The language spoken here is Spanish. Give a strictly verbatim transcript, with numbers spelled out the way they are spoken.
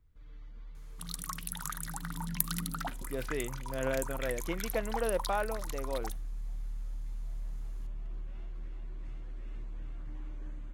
Yo sí, no es la de Tomb Raider. ¿Qué indica el número de palo de gol?